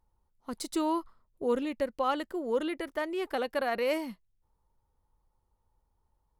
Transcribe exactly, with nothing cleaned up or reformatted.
அச்சச்சோ, ஒரு லிட்டர் பாலுக்கு ஒரு லிட்டர் தண்ணிய கலக்கறாரே.